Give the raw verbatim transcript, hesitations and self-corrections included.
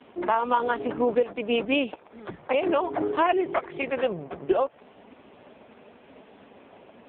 Tama nga si Google T V B. Ayan o, Halifax City of Bloat.